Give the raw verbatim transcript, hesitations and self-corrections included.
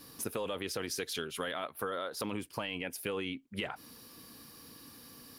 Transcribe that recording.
the Philadelphia seventy-sixers, right? Uh, for uh, someone who's playing against Philly, yeah.